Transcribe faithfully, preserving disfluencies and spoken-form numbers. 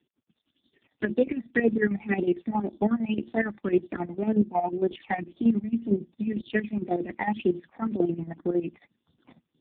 The biggest bedroom had a small ornate fireplace on one wall which had seen recent use judging by the ashes crumbling in the grate.